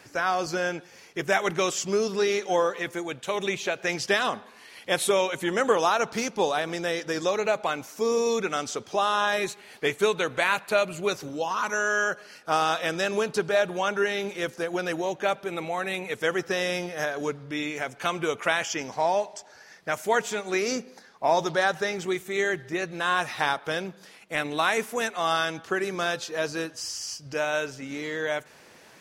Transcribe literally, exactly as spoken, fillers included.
thousand, if that would go smoothly or if it would totally shut things down. And so if you remember, a lot of people, I mean, they, they loaded up on food and on supplies. They filled their bathtubs with water uh, and then went to bed wondering if they, when they woke up in the morning, if everything uh, would be have come to a crashing halt. Now, fortunately, all the bad things we fear did not happen. And life went on pretty much as it does year after